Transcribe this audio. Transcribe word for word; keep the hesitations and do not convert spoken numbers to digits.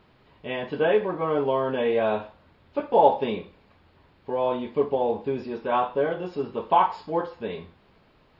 And today we're going to learn a uh, football theme. For all you football enthusiasts out there, this is the Fox Sports theme.